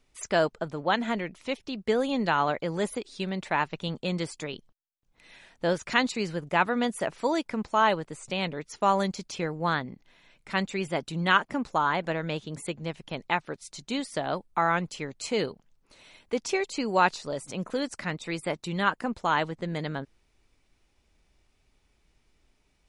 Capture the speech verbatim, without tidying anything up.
scope of the one hundred fifty billion dollars illicit human trafficking industry. Those countries with governments that fully comply with the standards fall into Tier one. Countries that do not comply but are making significant efforts to do so are on Tier two. The Tier two watch list includes countries that do not comply with the minimum